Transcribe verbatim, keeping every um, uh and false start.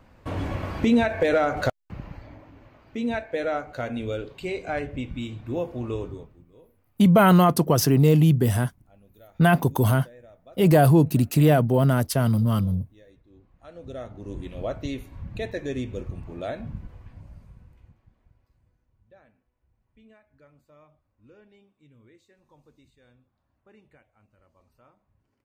Pingat Perak Pingat Perak Carnival K I P P dua ribu dua puluh. Ibe anọ atụkwasịrị n'elu ibe ha. N'akụkụ ha, ị ga-ahụ okirikiri abụọ na-acha anụnụ anụnụ. Yaitu Anugerah Guru Inovatif kategori berkumpulan dan Pingat Gangsa Learning Innovation Competition peringkat antarabangsa